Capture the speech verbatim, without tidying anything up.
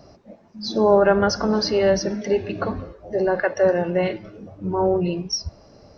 Su obra más conocida es el tríptico de la catedral de Moulins.